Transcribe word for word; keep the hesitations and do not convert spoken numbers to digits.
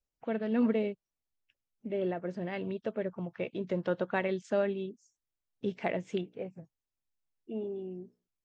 recuerdo el nombre de la persona del mito, pero como que intentó tocar el sol y, y cara, sí, eso. Y